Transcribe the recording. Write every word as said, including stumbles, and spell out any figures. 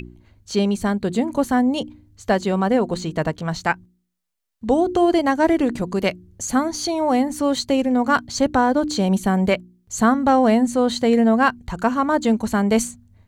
ちえみさんとじゅんこさんにスタジオまでお越しいただきました。冒頭で流れる曲で三線を演奏しているのがシェパードちえみさんで、サンバを演奏しているのが高浜純子さんです。